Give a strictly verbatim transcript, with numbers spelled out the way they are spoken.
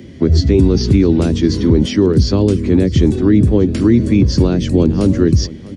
with stainless steel latches to ensure a solid connection. three point three feet slash one hundreds.